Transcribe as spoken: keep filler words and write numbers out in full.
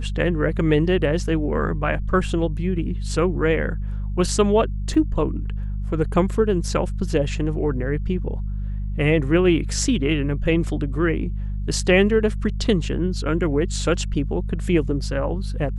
and recommended as they were by a personal beauty so rare, was somewhat too potent for the comfort and self-possession of ordinary people, and really exceeded in a painful degree the standard of pretensions under which such people could feel themselves, at